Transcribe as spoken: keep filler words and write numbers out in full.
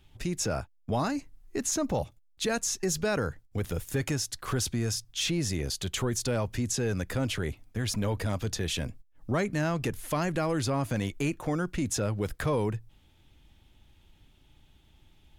Pizza. Why? It's simple. Jets is better. With the thickest, crispiest, cheesiest Detroit-style pizza in the country, there's no competition. Right now, get five dollars off any eight-corner pizza with code